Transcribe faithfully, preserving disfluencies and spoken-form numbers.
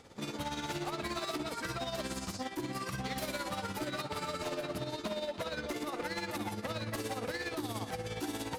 Arriba los vecinos. Y que levante la mano de uno. Palmas arriba, palmas arriba.